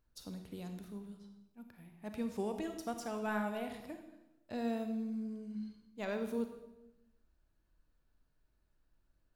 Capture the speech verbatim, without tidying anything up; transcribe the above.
van een cliënt bijvoorbeeld. Oké. Okay. Heb je een voorbeeld? Wat zou waar werken? Um, ja, we hebben bijvoorbeeld